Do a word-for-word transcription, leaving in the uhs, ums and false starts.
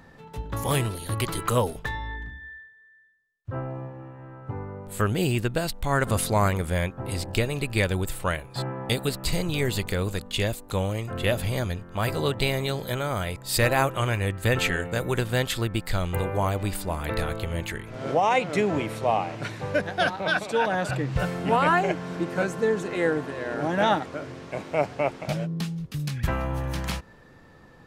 Finally, I get to go. For me, the best part of a flying event is getting together with friends. It was ten years ago that Jeff Goyne, Jeff Hammond, Michael O'Daniel, and I set out on an adventure that would eventually become the Why We Fly documentary. Why do we fly? I'm still asking. Why? Because there's air there. Why not?